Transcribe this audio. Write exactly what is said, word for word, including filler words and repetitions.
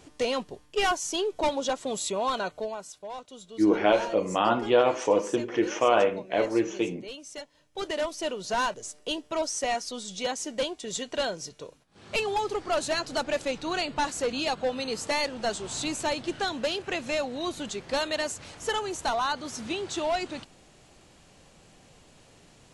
tempo. E assim como já funciona com as fotos dos You have a mania for simplifying everything. Poderão ser usadas em processos de acidentes de trânsito. Em um outro projeto da Prefeitura, em parceria com o Ministério da Justiça e que também prevê o uso de câmeras, serão instalados vinte e oito equipamentos